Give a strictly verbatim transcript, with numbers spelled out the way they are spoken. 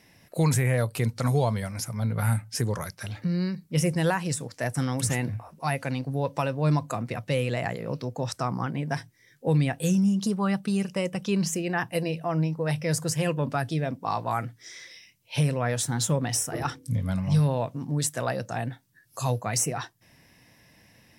kun siihen ei ole kiinnittänyt huomioon, niin se on mennyt vähän sivuraiteille. Mm. Ja sitten ne lähisuhteet on usein niin. aika niin kuin vo, paljon voimakkaampia peilejä ja joutuu kohtaamaan niitä omia ei niin kivoja piirteitäkin siinä. Eli on niin kuin ehkä joskus helpompaa ja kivempaa vaan heilua jossain somessa ja joo, muistella jotain kaukaisia